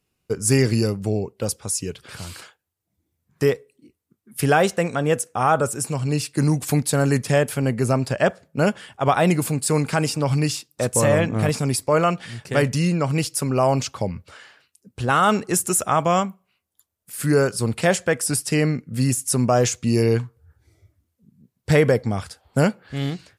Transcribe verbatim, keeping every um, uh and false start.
Serie, wo das passiert. Krank. Der, vielleicht denkt man jetzt, ah, das ist noch nicht genug Funktionalität für eine gesamte App, ne? Aber einige Funktionen kann ich noch nicht erzählen, spoilern, ja. kann ich noch nicht spoilern, okay. weil die noch nicht zum Launch kommen. Plan ist es aber für so ein Cashback-System, wie es zum Beispiel Payback macht, ne? Mhm.